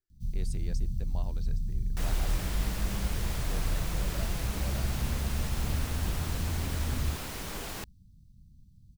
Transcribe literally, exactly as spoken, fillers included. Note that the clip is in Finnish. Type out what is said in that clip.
esiin ja sitten mahdollisesti vähän